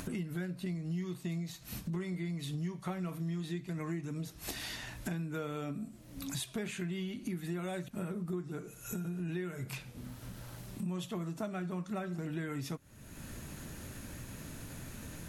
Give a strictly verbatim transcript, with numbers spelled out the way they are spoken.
inventing new things, bringing new kind of music and rhythms, and uh, especially if they write a good uh, lyric. Most of the time I don't like the lyrics.